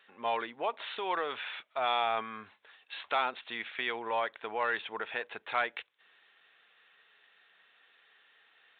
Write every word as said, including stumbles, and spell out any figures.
Molly, what sort of um, stance do you feel like the Warriors would have had to take